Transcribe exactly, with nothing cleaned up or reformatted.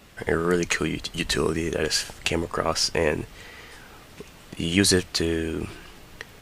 a really cool utility that I just came across, and you use it to